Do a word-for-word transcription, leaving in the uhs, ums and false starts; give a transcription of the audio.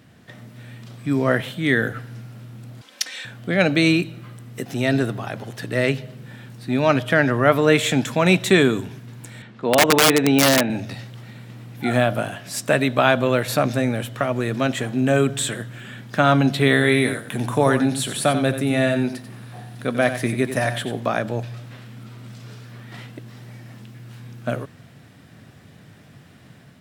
you are here. We're going to be at the end of the Bible today. So you want to turn to Revelation twenty-two. Go all the way to the end. If you have a study Bible or something, there's probably a bunch of notes or commentary or concordance or something at the end. Go back till you get to actual Bible. Uh,